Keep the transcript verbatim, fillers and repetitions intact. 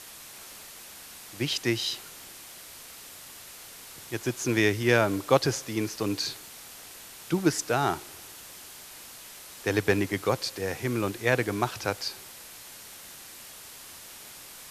wichtig. Jetzt sitzen wir hier im Gottesdienst und du bist da. Der lebendige Gott, der Himmel und Erde gemacht hat.